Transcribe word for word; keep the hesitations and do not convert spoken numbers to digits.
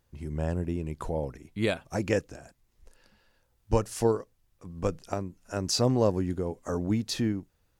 humanity and equality. Yeah. I get that. But for but on on some level you go, are we too